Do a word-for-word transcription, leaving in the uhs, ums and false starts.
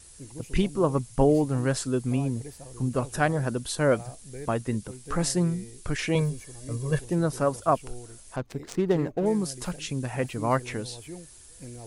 a people of a bold and resolute mien, whom D'Artagnan had observed, by dint of pressing, pushing, and lifting themselves up, had succeeded in almost touching the hedge of archers.